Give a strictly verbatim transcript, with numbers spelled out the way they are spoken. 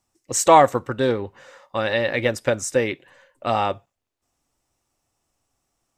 a star for Purdue uh, against Penn State. Uh,